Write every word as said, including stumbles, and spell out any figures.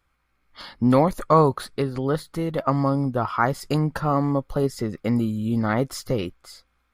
North Oaks is listed among the highest income places in the United States.